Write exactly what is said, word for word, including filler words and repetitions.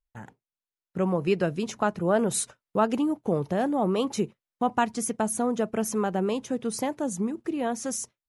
Promovido há vinte e quatro anos, o Agrinho conta anualmente com a participação de aproximadamente oitocentas mil crianças